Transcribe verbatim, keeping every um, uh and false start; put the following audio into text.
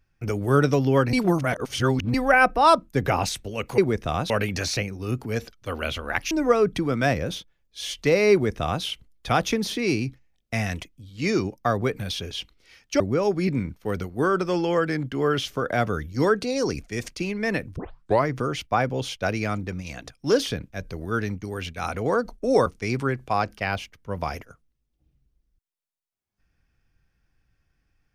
The word of the Lord. We wrap up the gospel with us, according to Saint Luke, with the resurrection. The road to Emmaus. Stay with us, touch and see, and you are witnesses. Will Whedon, for the word of the Lord endures forever. Your daily fifteen-minute verse Bible study on demand. Listen at the word endures dot org or favorite podcast provider.